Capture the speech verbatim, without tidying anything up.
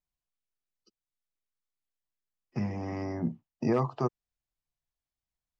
إيه إيه أكتر